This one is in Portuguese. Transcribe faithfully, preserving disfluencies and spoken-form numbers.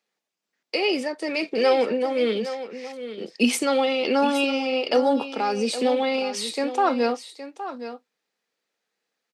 É, exatamente, É, não não exatamente, não não isso não é não isso não é é a não longo prazo, é a isto não longo é prazo, isto não é sustentável. sustentável.